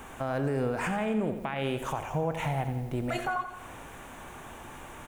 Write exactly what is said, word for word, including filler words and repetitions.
หรือให้หนูไปขอโทษแทนดีไหมไม่ต้อง